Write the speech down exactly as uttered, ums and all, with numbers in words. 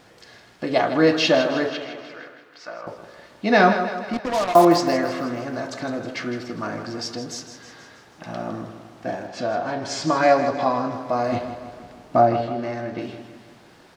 But yeah, Rich, uh, Rich came through. So, you know, people are always there for me, and that's kind of the truth of my existence. Um, that uh, I'm smiled upon by by humanity.